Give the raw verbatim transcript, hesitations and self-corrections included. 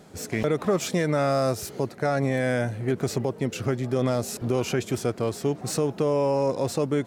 Rokrocznie na spotkanie wielkosobotnie przychodzi do nas do sześciuset osób. Są to osoby,